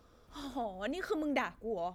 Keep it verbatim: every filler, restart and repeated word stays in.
อ๋อนี่คือมึงด่ากูเหรอ